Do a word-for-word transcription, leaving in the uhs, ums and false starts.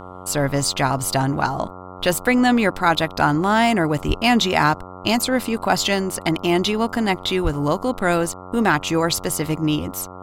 Service jobs done well. Just bring them your project online or with the Angie app, answer a few questions, and Angie will connect you with local pros who match your specific needs.